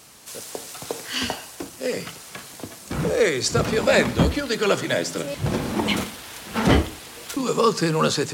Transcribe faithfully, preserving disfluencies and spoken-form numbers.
Ehi, ehi, sta piovendo. Chiudi quella finestra. Due volte in una settimana.